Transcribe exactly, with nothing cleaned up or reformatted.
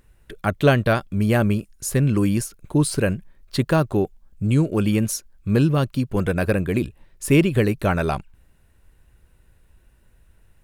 Atlanta, Miami, send Lewis, கூஸ்ரன், Chicago, new Orleans, Milwaukee போன்ற நகரங்களில் சேரிகளைக் காணலாம்.